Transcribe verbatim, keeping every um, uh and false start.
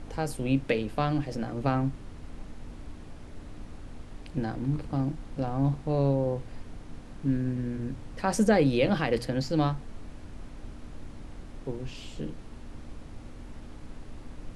它属于北方还是南方？南方。然后，嗯，它是在沿海的城市吗？不是。